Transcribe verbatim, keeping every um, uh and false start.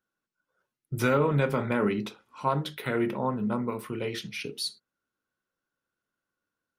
Though never married, Hunt carried on a number of relationships.